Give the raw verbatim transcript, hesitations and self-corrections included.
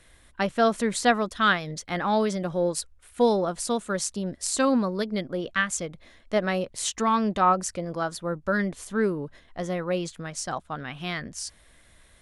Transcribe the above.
I fell through several times and always into holes full of sulfurous steam so malignantly acid that my strong dogskin gloves were burned through as I raised myself on my hands.